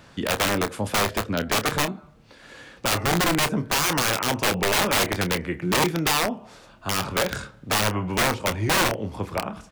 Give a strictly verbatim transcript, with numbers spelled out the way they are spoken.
die uiteindelijk van vijftig naar dertig gaan. Nou, ik noem er net een paar, maar een aantal belangrijke zijn denk ik Levendaal, Haagweg. Daar hebben bewoners gewoon heel lang om gevraagd.